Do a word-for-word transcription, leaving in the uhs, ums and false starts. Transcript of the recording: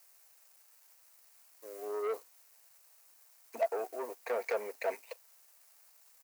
و... لا قول، كمل كمل كمل.